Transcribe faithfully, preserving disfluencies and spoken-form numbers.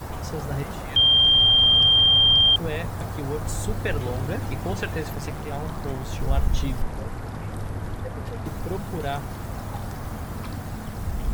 Essas da Retiro. É a keyword super longa e com certeza se você criar um post, um artigo e procurar